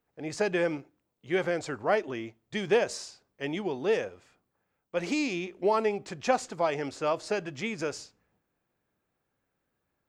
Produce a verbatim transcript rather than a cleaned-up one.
And he said to him, you have answered rightly. Do this, and you will live. But he, wanting to justify himself, said to Jesus,